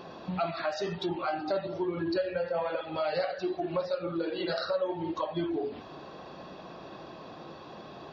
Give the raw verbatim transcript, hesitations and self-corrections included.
أم حسبتم أن تدخلوا الجنة ولما يأتكم مثل الذين خلوا من قبلكم